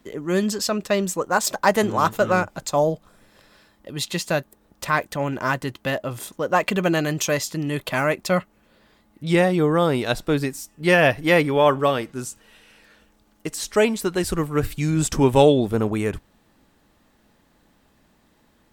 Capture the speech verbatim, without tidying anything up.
it ruins it sometimes. Like that's I didn't mm-hmm. laugh at that at all. It was just a tacked on added bit of like that could have been an interesting new character. Yeah, you're right. I suppose it's yeah, yeah, you are right. There's it's strange that they sort of refuse to evolve in a weird